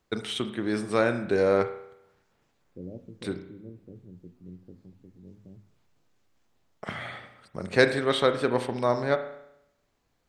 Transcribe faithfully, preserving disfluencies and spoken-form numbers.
bestimmt gewesen sein, der, der, man kennt ihn wahrscheinlich aber vom Namen her.